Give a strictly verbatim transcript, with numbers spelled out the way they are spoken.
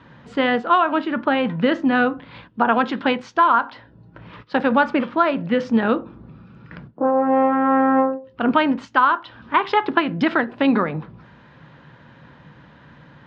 says, oh, I want you to play this note, but I want you to play it stopped. So if it wants me to play this note, but I'm playing it stopped, I actually have to play a different fingering.